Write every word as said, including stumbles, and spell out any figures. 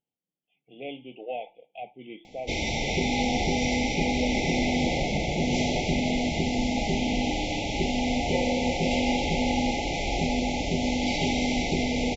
L'aile de droite, appelée stade,